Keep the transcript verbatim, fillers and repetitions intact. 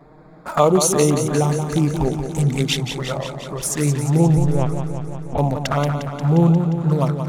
How to say black people in Haitian Creole? So say moon noir. One more time, moon noir.